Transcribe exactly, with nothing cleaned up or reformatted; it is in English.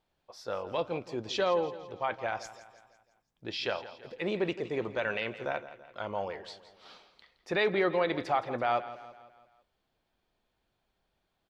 So welcome to the show, the podcast, the show. If anybody can think of a better name for that, I'm all ears. Today we are going to be talking about